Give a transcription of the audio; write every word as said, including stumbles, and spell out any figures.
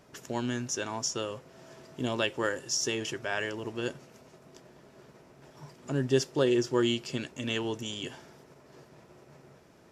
performance, and also, you know, like where it saves your battery a little bit. Under display is where you can enable the